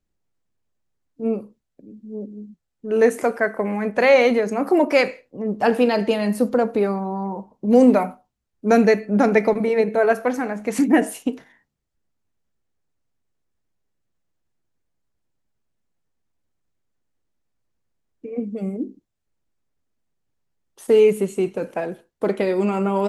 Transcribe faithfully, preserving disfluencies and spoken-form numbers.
mm, mm, les toca como entre ellos, ¿no? Como que mm, al final tienen su propio mundo donde, donde conviven todas las personas que son así. Ujú. Sí, sí, sí, total. Porque uno no